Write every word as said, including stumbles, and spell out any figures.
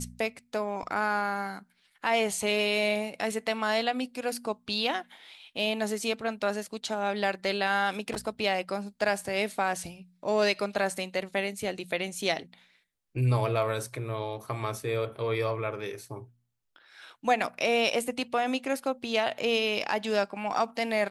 respecto a, a ese, a ese tema de la microscopía. Eh, no sé si de pronto has escuchado hablar de la microscopía de contraste de fase o de contraste interferencial diferencial. No, la verdad es que no, jamás he o- oído hablar de eso. Bueno, eh, este tipo de microscopía eh, ayuda como a obtener